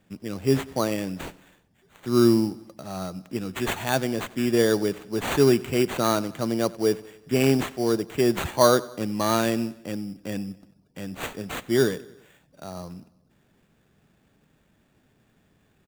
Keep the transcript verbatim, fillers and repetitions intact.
you know, his plans through, um, you know, just having us be there with, with silly capes on and coming up with games for the kids' heart and mind and and and, and spirit. Um,